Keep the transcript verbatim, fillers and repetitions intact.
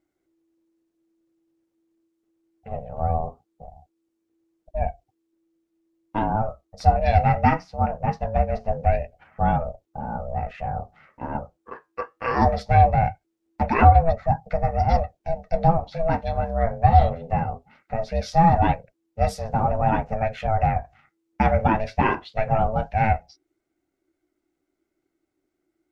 Anyway, yeah. Um, so yeah, that, that's one. That's the biggest debate from um, that show. Um, I understand that. Like, I don't even because at the end, it, it don't seem like it was revenge though. Because he said like this is the only way like to make sure that everybody stops. They're gonna look at